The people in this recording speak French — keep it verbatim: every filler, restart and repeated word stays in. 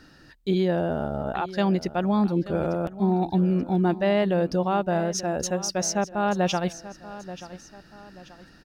Et heu, après on n'était pas loin donc heu, on on on m'appelle: «Dora, bah, ça ça se passe ça pas, là j'arrive»